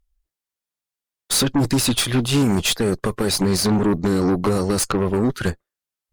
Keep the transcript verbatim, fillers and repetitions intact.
Сотни тысяч людей мечтают попасть на изумрудные луга ласкового утра